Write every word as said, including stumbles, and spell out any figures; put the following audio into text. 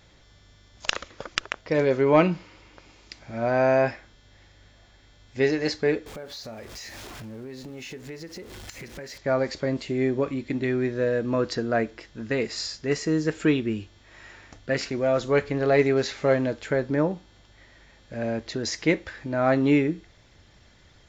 Okay everyone, uh, visit this website, and the reason you should visit it is basically I'll explain to you what you can do with a motor like this. This is a freebie. Basically where I was working, the lady was throwing a treadmill uh, to a skip. Now I knew